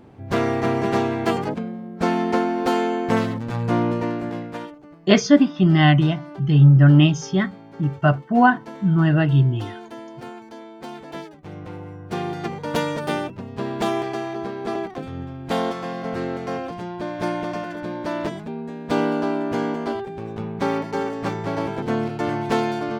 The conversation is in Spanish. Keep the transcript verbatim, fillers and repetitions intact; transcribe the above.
Es originaria de Indonesia y Papúa Nueva Guinea.